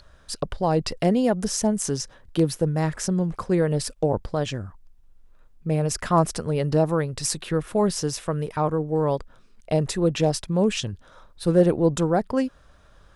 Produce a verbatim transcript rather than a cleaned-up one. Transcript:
applied to any of the senses gives the maximum clearness or pleasure. Man is constantly endeavoring to secure forces from the outer world and to adjust motion so that it will directly